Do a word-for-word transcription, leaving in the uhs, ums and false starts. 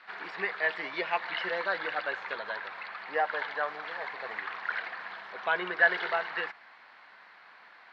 इसमें ऐसे ये हाथ पीछे रहेगा, ये हाथ ऐसे चला जाएगा, ये आप ऐसे जाओगे ऐसे करेंगे, और पानी में जाने के बाद